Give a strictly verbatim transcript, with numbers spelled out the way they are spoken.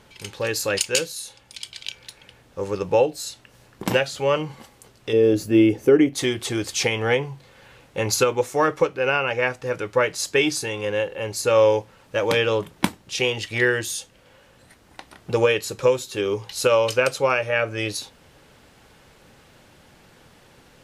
in place like this over the bolts. Next one is the thirty-two tooth chainring, and so before I put that on I have to have the right spacing in it, and so that way it'll change gears the way it's supposed to. So that's why I have these